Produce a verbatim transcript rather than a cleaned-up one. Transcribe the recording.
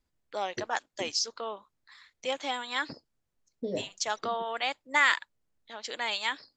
Rồi các bạn tẩy giúp cô. Tiếp theo nhá. Tìm cho cô Detna trong chữ này nhá.